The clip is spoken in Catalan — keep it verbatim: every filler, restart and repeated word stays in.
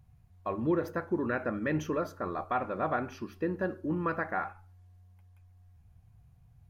El mur està coronat amb mènsules que en la part de davant sustenten un matacà.